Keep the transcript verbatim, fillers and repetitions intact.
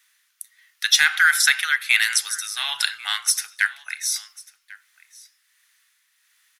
The chapter of secular canons was dissolved and monks took their place.